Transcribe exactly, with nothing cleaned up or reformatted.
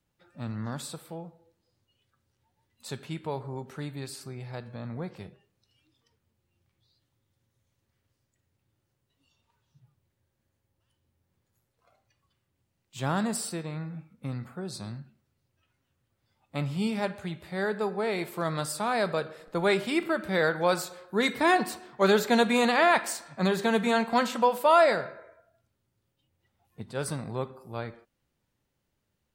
and merciful to people who previously had been wicked. John is sitting in prison, and he had prepared the way for a Messiah, but the way he prepared was repent, or there's going to be an axe, and there's going to be unquenchable fire. It doesn't look like